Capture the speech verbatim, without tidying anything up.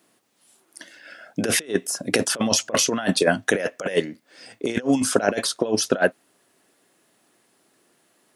De fet, aquest famós personatge, creat per ell, era un frare exclaustrat.